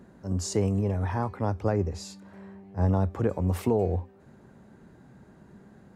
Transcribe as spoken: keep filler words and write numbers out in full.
and seeing, you know, how can I play this? And I put it on the floor.